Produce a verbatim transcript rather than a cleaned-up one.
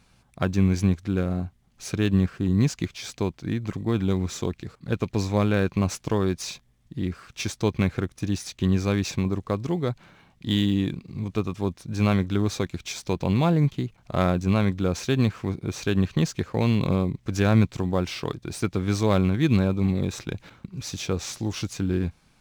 Один из них для средних и низких частот, и другой для высоких. Это позволяет настроить их частотные характеристики независимо друг от друга. И вот этот вот динамик для высоких частот, он маленький, а динамик для средних, средних низких, он э, по диаметру большой. То есть это визуально видно. Я думаю, если сейчас слушатели